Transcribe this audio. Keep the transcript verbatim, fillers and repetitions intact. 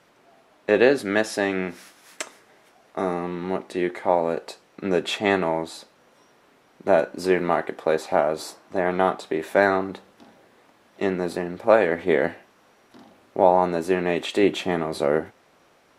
it is missing, um, what do you call it, the channels that Zune Marketplace has. They are not to be found in the Zune player here, while on the Zune H D channels are